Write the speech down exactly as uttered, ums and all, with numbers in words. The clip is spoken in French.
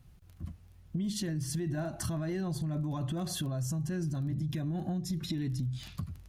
Michel Sveda travaillait dans son laboratoire sur la synthèse d'un médicament antipyrétique.